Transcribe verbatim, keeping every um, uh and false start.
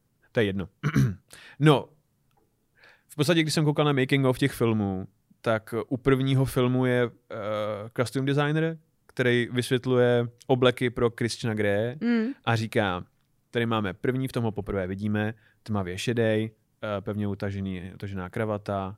To je jedno. No, v podstatě, když jsem koukal na making of těch filmů, tak u prvního filmu je uh, costume designer, který vysvětluje obleky pro Christiana Greje mm. a říká, tady máme první, v tom ho poprvé vidíme, tmavě šedej, uh, pevně utažený, utažená kravata,